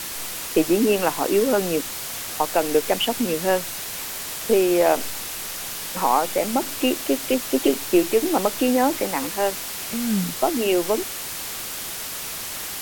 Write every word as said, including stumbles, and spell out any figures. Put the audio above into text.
thì dĩ nhiên là họ yếu hơn nhiều, họ cần được chăm sóc nhiều hơn. Thì uh, họ sẽ mất cái cái cái cái, cái triệu chứng mà mất trí nhớ sẽ nặng hơn. Ừ. Có nhiều vấn